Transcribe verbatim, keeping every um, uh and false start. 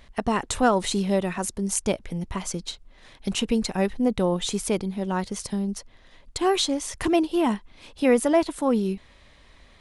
About twelve she heard her husband's step in the passage, and tripping to open the door, she said in her lightest tones, "Tertius, come in here. Here is a letter for you."